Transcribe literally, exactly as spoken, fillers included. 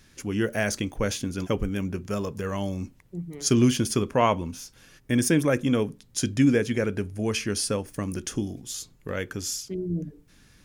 where you're asking questions and helping them develop their own mm-hmm. solutions to the problems. And it seems like, you know, to do that, you got to divorce yourself from the tools, right? Because mm-hmm.